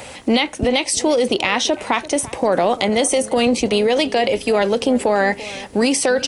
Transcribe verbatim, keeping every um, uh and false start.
Next, the next tool is the ASHA Practice Portal, and this is going to be really good if you are looking for research